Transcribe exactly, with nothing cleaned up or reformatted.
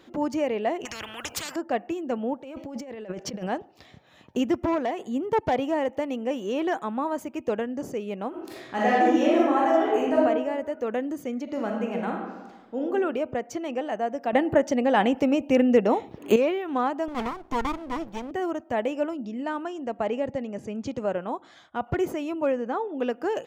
பூஜை அறையில் இது ஒரு முடிச்சாக கட்டி இந்த மூட்டையை பூஜை அறையில் வச்சுடுங்க. இது போல் இந்த பரிகாரத்தை நீங்கள் ஏழு அமாவாசைக்கு தொடர்ந்து செய்யணும். அதாவது ஏழு மாதங்கள் இந்த பரிகாரத்தை தொடர்ந்து செஞ்சுட்டு வந்தீங்கன்னா உங்களுடைய பிரச்சனைகள், அதாவது கடன் பிரச்சனைகள் அனைத்துமே தீர்ந்துடும். ஏழு மாதங்களும் தொடர்ந்து எந்த ஒரு தடைகளும் இல்லாமல் இந்த பரிகாரத்தை நீங்கள் செஞ்சுட்டு வரணும். அப்படி செய்யும் பொழுது தான் உங்களுக்கு